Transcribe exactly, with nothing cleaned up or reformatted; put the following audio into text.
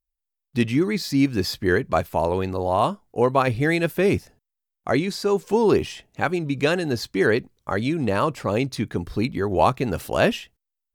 Did you receive the Spirit by following the law, or by hearing of faith? Are you so foolish? Having begun in the Spirit, are you now trying to complete your walk in the flesh?